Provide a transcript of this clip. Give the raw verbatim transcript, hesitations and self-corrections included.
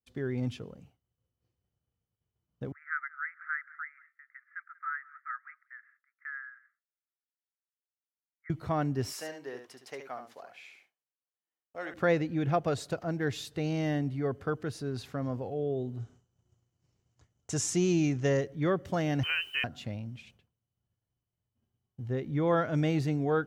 experientially. That we have a great high priest who can sympathize with our weakness because you condescended to take on flesh. Lord, we pray that you would help us to understand your purposes from of old, to see that your plan has not changed, that your amazing work